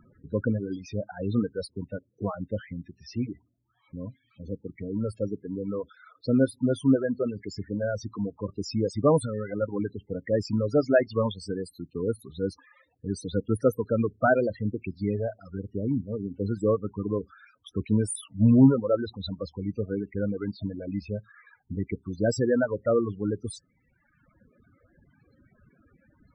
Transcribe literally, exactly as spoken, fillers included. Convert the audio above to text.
Enfócate en la Alicia, ahí es donde te das cuenta cuánta gente te sigue, ¿no? O sea, porque ahí no estás dependiendo, o sea, no es, no es un evento en el que se genera así como cortesías, y vamos a regalar boletos por acá, y si nos das likes vamos a hacer esto y todo esto, o sea, es, es, o sea, tú estás tocando para la gente que llega a verte ahí, ¿no? Y entonces yo recuerdo pues, toquines muy memorables con San Pascualito Rey, que eran eventos en el Alicia, de que pues ya se habían agotado los boletos